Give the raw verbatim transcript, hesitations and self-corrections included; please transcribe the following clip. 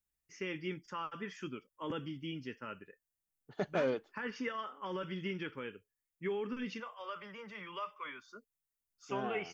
sevdiğim tabir şudur. Alabildiğince tabiri. Ben evet. her şeyi alabildiğince koyarım. Yoğurdun içine alabildiğince yulaf koyuyorsun. Sonra ha.